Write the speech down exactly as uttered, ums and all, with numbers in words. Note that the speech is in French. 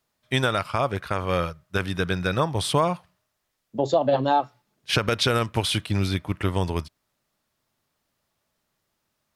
Une halakha avec Rav David Abendanan. Bonsoir. Bonsoir Bernard. Shabbat Shalom pour ceux qui nous écoutent le vendredi.